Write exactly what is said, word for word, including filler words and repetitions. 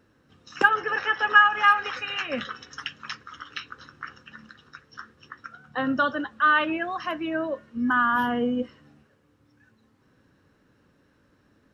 ያው ግብር ከተማው ያው ልኺ En dat een ail heb je mij